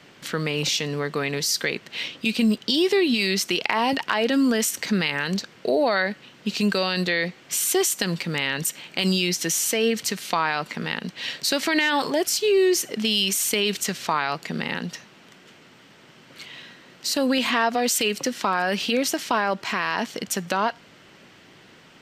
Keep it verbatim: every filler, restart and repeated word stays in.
information we're going to scrape. You can either use the add item list command, or you can go under system commands and use the save to file command. So for now, let's use the save to file command. So we have our save to file. Here's the file path. It's a